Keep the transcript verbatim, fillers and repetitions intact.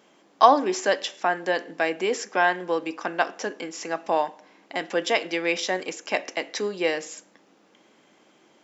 All research funded by this grant will be conducted in Singapore and project duration is capped at two years.